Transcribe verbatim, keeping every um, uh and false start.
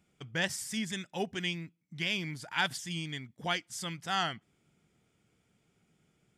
the best season opening games I've seen in quite some time.